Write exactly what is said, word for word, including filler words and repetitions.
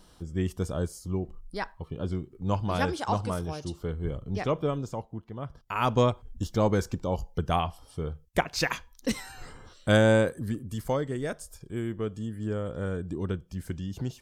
sehe ich das als Lob. Ja. Also nochmal noch mal eine Stufe höher. Und ja. ich glaube, wir haben das auch gut gemacht. Aber ich glaube, es gibt auch Bedarf für Gotcha! äh, die Folge jetzt, über die wir, äh, die, oder die, für die ich mich